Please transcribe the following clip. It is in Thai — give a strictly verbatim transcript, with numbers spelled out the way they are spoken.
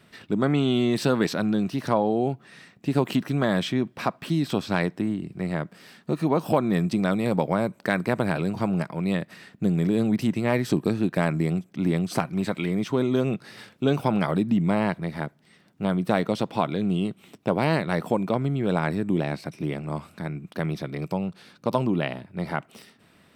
หรือมันมีเซอร์วิสอันนึงที่เขาที่เขาคิดขึ้นมาชื่อ Puppy Society นะครับก็คือว่าคนเนี่ยจริงๆแล้วเนี่ยบอกว่าการแก้ปัญหาเรื่องความเหงาเนี่ยหนึ่งในเรื่องวิธีที่ง่ายที่สุดก็คือการเลี้ยงเลี้ยงสัตว์มีสัตว์เลี้ยงที่ช่วยเรื่องเรื่องความเหงาได้ดีมากนะครับงานวิจัยก็ซัพพอร์ตเรื่องนี้แต่ว่าหลายคนก็ไม่มีเวลาที่จะดูแลสัตว์เลี้ยงเนาะการการมีสัตว์เลี้ยงต้องก็ต้องดูแลนะครับ